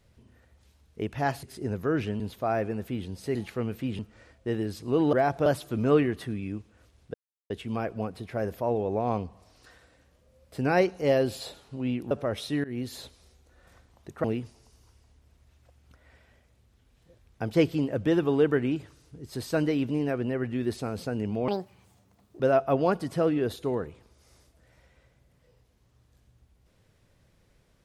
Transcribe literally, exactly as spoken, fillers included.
A passage in the versions five and Ephesians six from Ephesians that is a little less familiar to you, that you might want to try to follow along. Tonight, as we wrap up our series, The Christ, I'm taking a bit of a liberty. It's a Sunday evening. I would never do this on a Sunday morning. But I, I want to tell you a story.